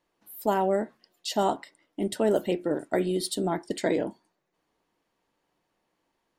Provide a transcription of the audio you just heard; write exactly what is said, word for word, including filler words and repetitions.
Flour, chalk, and toilet paper are used to mark the trail.